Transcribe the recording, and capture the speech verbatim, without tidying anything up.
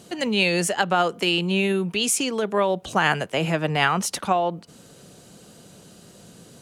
In the news about the new B C Liberal plan that they have announced called